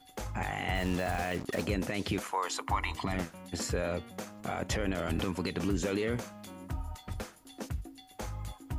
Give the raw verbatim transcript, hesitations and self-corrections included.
And uh, again, thank you for supporting Clarence uh, uh, Turner, and don't forget the blues earlier.